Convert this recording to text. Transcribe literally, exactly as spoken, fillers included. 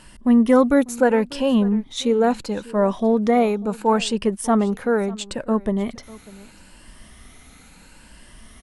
When Gilbert's letter came, she left it for a whole day before she could summon courage to open it.